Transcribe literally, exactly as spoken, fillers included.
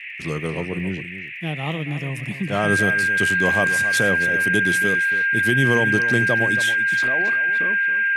is leuker dan voor de muziek. Ja, daar hadden we het net over. Ja, dat is het tussendoor hard. Ik zei al, ik vind dit dus veel. Ik weet niet waarom, dit klinkt allemaal iets... Iets rauwer of zo?